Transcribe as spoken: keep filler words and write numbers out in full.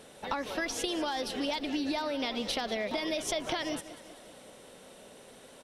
Our first scene was we had to be yelling at each other. Then they said cut and